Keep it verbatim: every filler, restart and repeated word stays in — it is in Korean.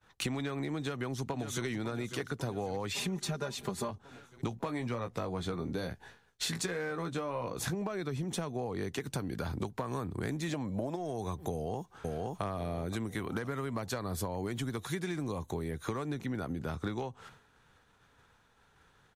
김은영님은 저 명수오빠 목소리가 유난히 깨끗하고 힘차다 싶어서 녹방인 줄 알았다고 하셨는데 실제로 저 생방이 더 힘차고 예, 깨끗합니다. 녹방은 왠지 좀 모노 같고 아, 좀 이렇게 레벨업이 맞지 않아서 왼쪽이 더 크게 들리는 것 같고 예, 그런 느낌이 납니다. 그리고